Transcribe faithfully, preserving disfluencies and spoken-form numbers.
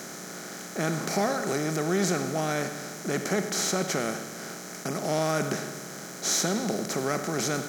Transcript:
And partly the reason why they picked such a, an odd symbol to represent